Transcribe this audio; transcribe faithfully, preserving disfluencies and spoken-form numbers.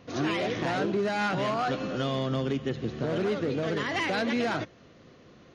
Cándida. No, no, no grites que está. No grites, no grites. Cándida.